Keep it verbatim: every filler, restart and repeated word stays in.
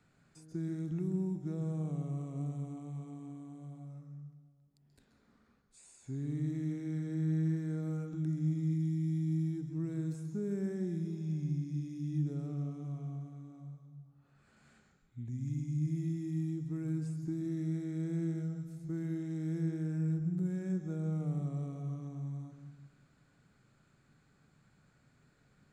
este lugar sean libres de ira, libres de enfermedad.